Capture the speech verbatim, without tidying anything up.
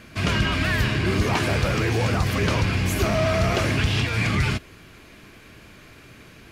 I can believe what I feel. Stay.